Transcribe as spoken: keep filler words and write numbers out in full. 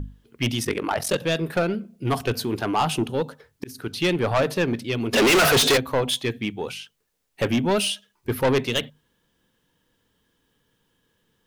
Wie diese gemeistert werden können, noch dazu unter Margendruck, diskutieren wir heute mit Ihrem Unternehmerversteher-Coach Dirk Wiebusch. Herr Wiebusch, bevor wir direkt